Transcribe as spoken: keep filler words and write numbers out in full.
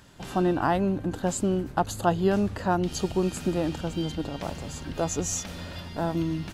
von den eigenen Interessen abstrahieren kann zugunsten der Interessen des Mitarbeiters. Das ist ähm,